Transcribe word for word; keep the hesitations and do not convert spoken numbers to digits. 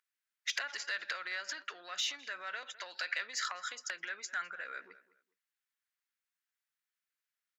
შტატის ტერიტორიაზე ტულაში მდებარეობს ტოლტეკების ხალხის ძეგლების ნანგრევები.